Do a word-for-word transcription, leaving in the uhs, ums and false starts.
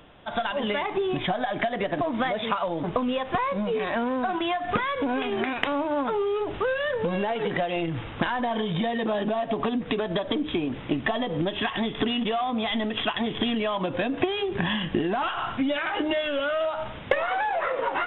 طلع بالليل مش هلا الكلب يا كلب مش هقوم. قوم يا فادي قوم يا فادي. نايتي كريم انا الرجال بالبات وكلمتي بدها تمشي. الكلب مش رح نشتريه اليوم يعني مش رح نشتريه اليوم فهمتي؟ لا يعني لا.